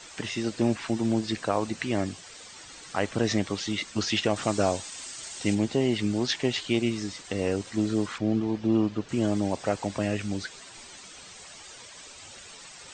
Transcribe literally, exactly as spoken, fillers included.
precisa ter um fundo musical de piano. Aí, por exemplo, o System of a Down tem muitas músicas que eles é, utilizam o fundo do, do piano para acompanhar as músicas.